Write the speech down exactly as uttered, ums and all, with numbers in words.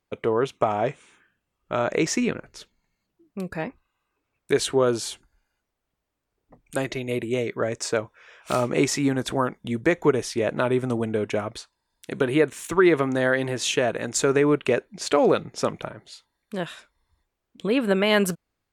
outdoors by uh, A C units. Okay. This was nineteen eighty-eight, right? So um, A C units weren't ubiquitous yet, not even the window jobs. But he had three of them there in his shed, and so they would get stolen sometimes. Ugh. Leave the man's